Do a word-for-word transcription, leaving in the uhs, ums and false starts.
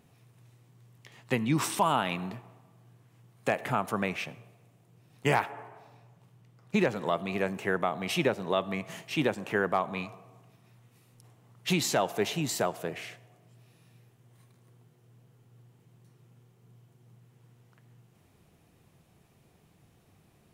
then you find that confirmation. Yeah, he doesn't love me. He doesn't care about me. She doesn't love me. She doesn't care about me. She's selfish. He's selfish.